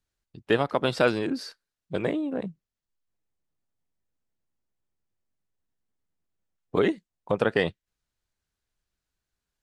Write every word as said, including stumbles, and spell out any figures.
E teve uma Copa nos Estados Unidos? Eu nem, nem. Foi? Contra quem?